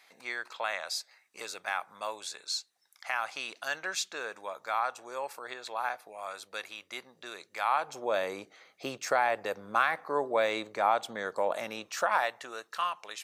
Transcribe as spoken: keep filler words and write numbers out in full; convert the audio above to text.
year class is about Moses, how he understood what God's will for his life was, but he didn't do it God's way. He tried to microwave God's miracle, and he tried to accomplish